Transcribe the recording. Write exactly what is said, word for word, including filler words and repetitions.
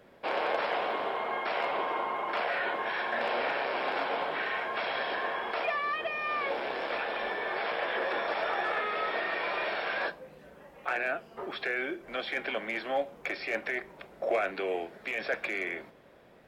Ana, ¿usted no siente lo mismo que siente cuando piensa que